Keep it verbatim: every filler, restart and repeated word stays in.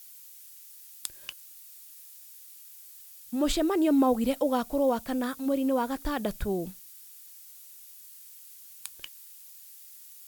Mũcemanio maugire ugakorwo wakana mweri-inĩ wa gatandatu.